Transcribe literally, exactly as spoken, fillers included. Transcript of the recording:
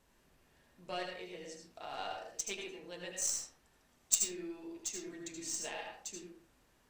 but it has uh, taken limits to to reduce that, to